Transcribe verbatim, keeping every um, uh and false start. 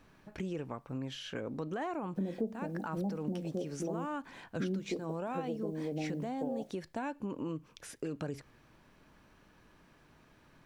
Прірва поміж Бодлером, так, автором «Квітів зла», «Штучного раю», щоденників, так, Паризького